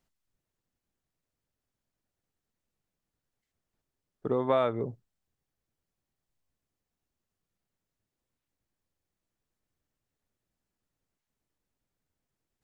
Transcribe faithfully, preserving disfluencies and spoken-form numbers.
Provável.